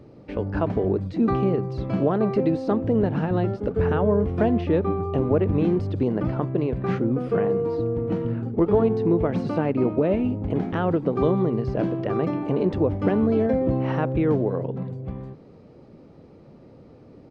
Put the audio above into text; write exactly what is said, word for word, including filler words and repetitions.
couple with two kids, wanting to do something that highlights the power of friendship and what it means to be in the company of true friends. We're going to move our society away and out of the loneliness epidemic and into a friendlier, happier world.